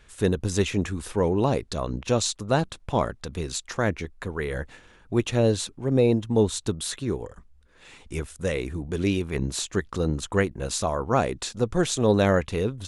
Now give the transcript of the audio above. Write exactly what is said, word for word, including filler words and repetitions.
in a position to throw light on just that part of his tragic career which has remained most obscure. If they who believe in Strickland's greatness are right, the personal narratives